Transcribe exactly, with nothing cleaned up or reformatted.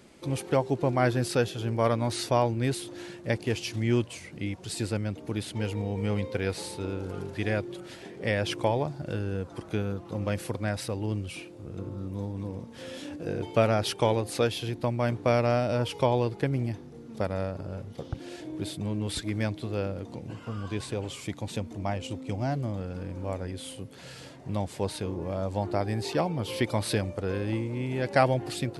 O que nos preocupa mais em Seixas, embora não se fale nisso, é que estes miúdos, e precisamente por isso mesmo o meu interesse uh, direto é a escola, uh, porque também fornece alunos uh, no, no, uh, para a escola de Seixas e também para a escola de Caminha. Para, uh, por isso, no, no seguimento, da, como, como disse, eles ficam sempre mais do que um ano, uh, embora isso não fosse a vontade inicial, mas ficam sempre e acabam por se